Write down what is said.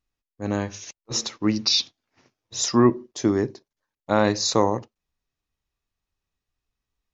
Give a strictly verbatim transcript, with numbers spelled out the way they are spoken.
When I first reached through to it, I thought...